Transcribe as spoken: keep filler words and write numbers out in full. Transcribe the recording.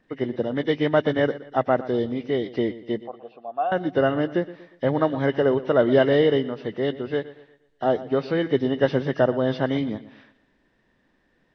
porque literalmente quién va a tener aparte de mí que, que, que porque su mamá literalmente es una mujer que le gusta la vida alegre y no sé qué, entonces ah, yo soy el que tiene que hacerse cargo de esa niña.